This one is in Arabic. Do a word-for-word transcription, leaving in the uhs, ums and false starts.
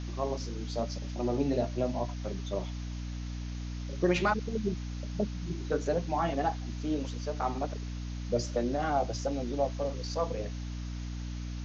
نخلص المسلسل، فانا بميل للافلام اكتر بصراحه. بس مش معنى كده إن بس مسلسلات معينه، لا، في مسلسلات عامه بستناها، بستنى نزولها بفارغ الصبر يعني.